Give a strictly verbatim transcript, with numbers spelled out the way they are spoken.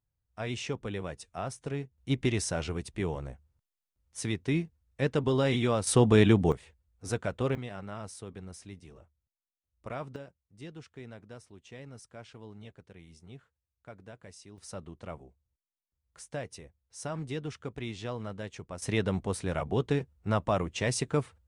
А еще поливать астры и пересаживать пионы. Цветы – это была ее особая любовь, за которыми она особенно следила. Правда, дедушка иногда случайно скашивал некоторые из них, когда косил в саду траву. Кстати, сам дедушка приезжал на дачу по средам после работы на пару часиков